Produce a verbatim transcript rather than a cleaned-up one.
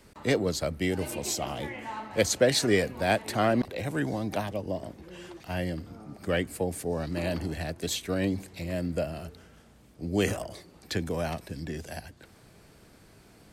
It was a beautiful sight, especially at that time. Everyone got along. I am grateful for a man who had the strength and the will to go out and do that.